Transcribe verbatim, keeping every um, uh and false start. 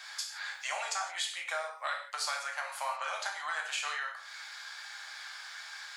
The only time you speak up, right, besides like having fun, but the only time you really have to show your